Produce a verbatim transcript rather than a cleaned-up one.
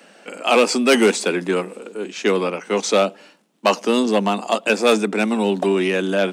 arasında gösteriliyor şey olarak. Yoksa baktığın zaman esas depremin olduğu yerler